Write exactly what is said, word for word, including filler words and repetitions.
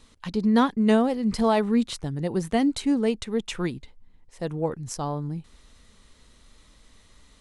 "I did not know it until I reached them, and it was then too late to retreat," said Wharton solemnly.